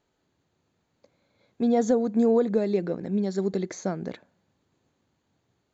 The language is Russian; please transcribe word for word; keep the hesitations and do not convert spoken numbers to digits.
меня зовут не ольга олеговна меня зовут александр